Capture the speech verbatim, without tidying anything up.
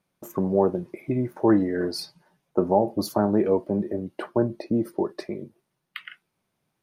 For more than eighty-four years, the vault was finally opened in twenty fourteen.